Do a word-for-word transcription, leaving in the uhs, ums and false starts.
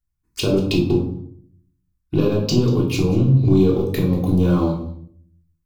calo tipo lela tye ocung wiye okemo kunyango.